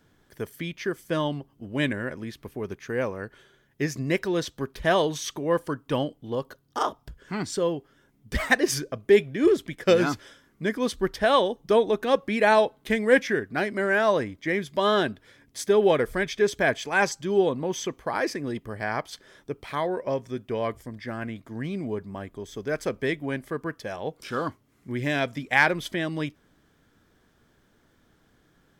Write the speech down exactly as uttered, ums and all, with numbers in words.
The feature film winner, at least before the trailer, is Nicholas Britell's score for Don't Look Up. Hmm. So that is a big news because yeah. Nicholas Britell, Don't Look Up, beat out King Richard, Nightmare Alley, James Bond, Stillwater, French Dispatch, Last Duel, and most surprisingly, perhaps, The Power of the Dog from Johnny Greenwood, Michael. So that's a big win for Britell. Sure. We have The Addams Family.